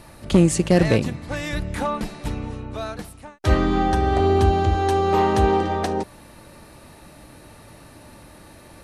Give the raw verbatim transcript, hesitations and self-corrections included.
Quem se quer bem.